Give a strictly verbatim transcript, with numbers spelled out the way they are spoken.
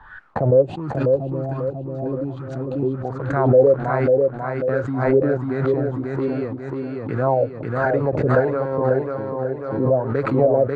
Commercials, commercials, television, cable, sometimes late at night, night, as these videos, videos, videos, you know, you know, cutting a tomato, you know, making your life